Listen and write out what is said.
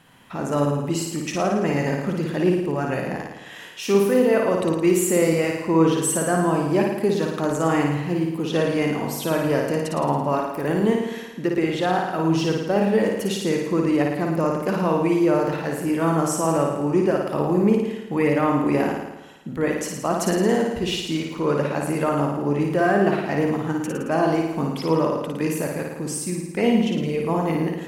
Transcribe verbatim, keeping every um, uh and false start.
هزار و بیست و چهار میره کردی خلیل بوره شوفیر اتوبیس یکوج صدما یک ج قزاین هری کجرین استرالیا تتا آنبار کرن دبیجا او جبر تشت کود یکم دادگه هاوی یاد حزیران سال بورید قومی ویران بویا بریت باتن پشتی کود حزیران بورید لحرم هنتر والی کنترول اتوبیس که کسی و پنج میوانن